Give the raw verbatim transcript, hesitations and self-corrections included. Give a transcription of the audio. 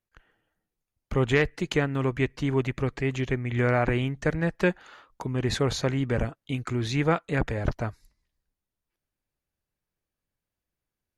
Progetti che hanno l'obiettivo di proteggere e migliorare Internet come risorsa libera, inclusiva e aperta.